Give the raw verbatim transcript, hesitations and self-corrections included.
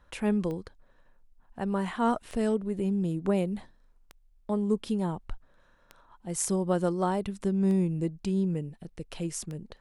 trembled, and my heart failed within me when, on looking up, I saw by the light of the moon the demon at the casement.